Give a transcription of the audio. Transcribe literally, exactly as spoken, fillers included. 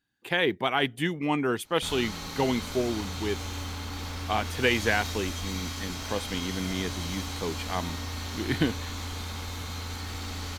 Okay, but I do wonder, especially going forward with uh, today's athlete, and, and trust me, even me as a youth coach, um,